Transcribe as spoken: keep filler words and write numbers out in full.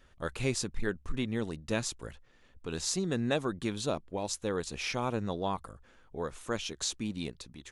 Our case appeared pretty nearly desperate, but a seaman never gives up whilst there is a shot in the locker or a fresh expedient to be tried.